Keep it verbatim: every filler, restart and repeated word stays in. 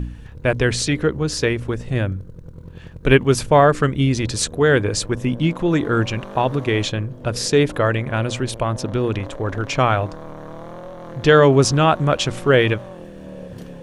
that their secret was safe with him. But it was far from easy to square this with the equally urgent obligation of safeguarding Anna's responsibility toward her child. Darrow was not much afraid of